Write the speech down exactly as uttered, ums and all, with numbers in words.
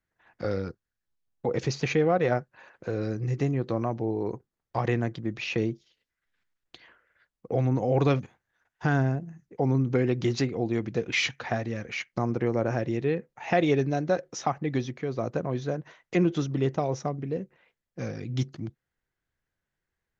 Ee, O Efes'te şey var ya, e, ne deniyordu ona, bu arena gibi bir şey. Onun orada, he, onun böyle gece oluyor, bir de ışık, her yer ışıklandırıyorlar her yeri. Her yerinden de sahne gözüküyor zaten. O yüzden en ucuz bileti alsam bile e, git.